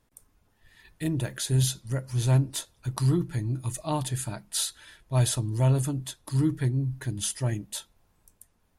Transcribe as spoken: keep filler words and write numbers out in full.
Indexes represent a grouping of artifacts by some relevant grouping constraint.